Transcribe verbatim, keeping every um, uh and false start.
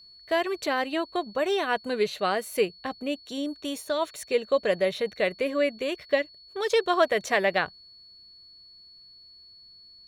कर्मचारियों को बड़े आत्मविश्वास से अपने कीमती सॉफ्ट स्किल को प्रदर्शित करते हुए देखकर मुझे बहुत अच्छा लगा।